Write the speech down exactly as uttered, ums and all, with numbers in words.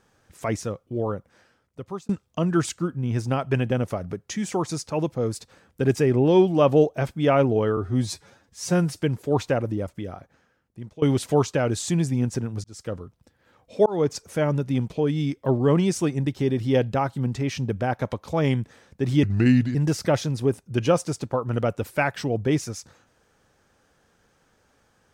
FISA warrant. The person under scrutiny has not been identified, but two sources tell the Post that it's a low-level F B I lawyer who's since been forced out of the F B I. The employee was forced out as soon as the incident was discovered. Horowitz found that the employee erroneously indicated he had documentation to back up a claim that he had made in discussions with the Justice Department about the factual basis